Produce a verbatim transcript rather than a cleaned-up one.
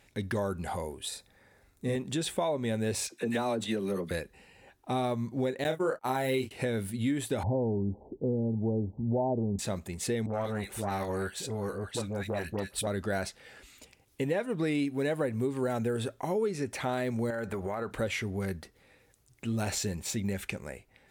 a garden hose. And just follow me on this analogy a little bit. Um, whenever I have used a hose and was watering something, say I'm watering flowers or, or something like that, water grass, inevitably, whenever I'd move around, there was always a time where the water pressure would lessen significantly.